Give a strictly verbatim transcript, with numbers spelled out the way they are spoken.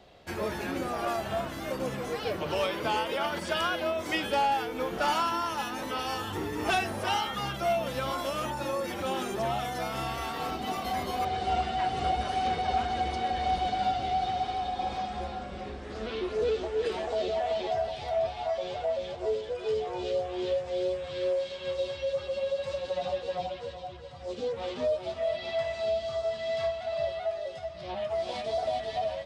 Voltare oceano mi lontano e sabato io molto ricordo.